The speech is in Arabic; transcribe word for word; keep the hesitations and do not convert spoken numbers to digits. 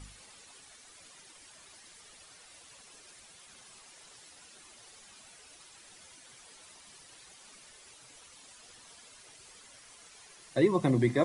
ايوه كانوا بيكافئوا